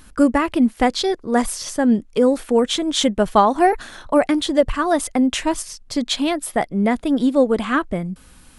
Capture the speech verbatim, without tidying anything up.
Go back and fetch it, lest some ill fortune should befall her, or enter the palace and trust to chance that nothing evil would happen.